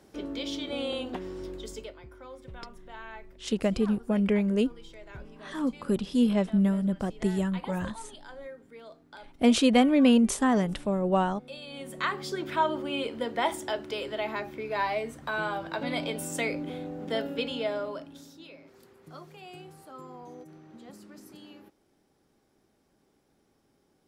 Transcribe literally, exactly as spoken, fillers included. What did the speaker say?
conditioning just to get my curls to bounce back. She continued wonderingly. How could he have known about the young grass? And she then remained silent for a while. Is actually probably the best update that I have for you guys. Um, I'm gonna insert the video here. Okay, so just received